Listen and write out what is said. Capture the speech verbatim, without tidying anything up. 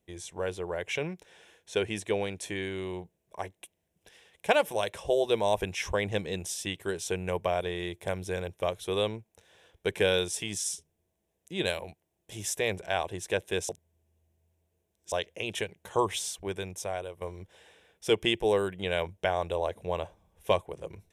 his resurrection. So he's going to I kind of like hold him off and train him in secret so nobody comes in and fucks with him, because he's, you know, he stands out. He's got this like ancient curse within inside of him. So people are, you know, bound to like want to fuck with him.